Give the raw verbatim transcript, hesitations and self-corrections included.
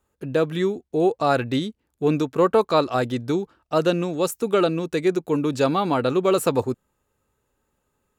ಡಬ್ಲ್ಯೂ.ಓ.ಆರ್.ಡಿ. ಒಂದು ಪ್ರೋಟೋಕಾಲ್ ಆಗಿದ್ದು, ಅದನ್ನು ವಸ್ತುಗಳನ್ನು ತೆಗೆದುಕೊಂಡು ಜಮಾ ಮಾಡಲು ಬಳಸಬಹುದು.